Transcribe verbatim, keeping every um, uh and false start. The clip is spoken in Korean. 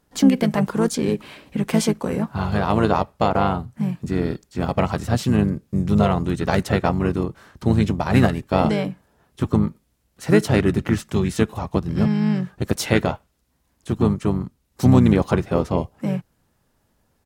춘기 땐 난 그러지 이렇게 하실 거예요. 아, 아무래도 아빠랑 네. 이제, 이제 아빠랑 같이 사시는 누나랑도 이제 나이 차이가 아무래도 동생이 좀 많이 나니까 네. 조금 세대 차이를 느낄 수도 있을 것 같거든요. 음. 그러니까 제가 조금 좀 부모님의 역할이 되어서 네.